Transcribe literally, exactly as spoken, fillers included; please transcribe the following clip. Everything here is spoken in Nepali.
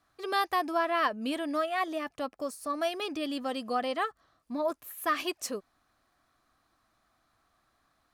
निर्माताद्वारा मेरो नयाँ ल्यापटपको समयमै डेलिभरी गरेर म उत्साहित छु।